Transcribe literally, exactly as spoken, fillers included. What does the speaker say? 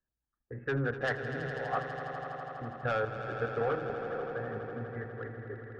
It shouldn't affect you a lot because the doors will be open and it's the easiest way to get